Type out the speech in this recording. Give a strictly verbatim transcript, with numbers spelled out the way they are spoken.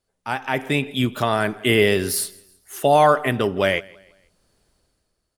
I, I think UConn is far and away